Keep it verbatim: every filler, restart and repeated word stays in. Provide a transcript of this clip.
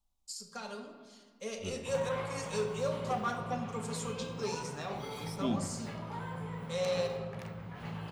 Caramba, é, é, é, é eu, eu trabalho como professor de inglês, né? Então, Sim. assim, é,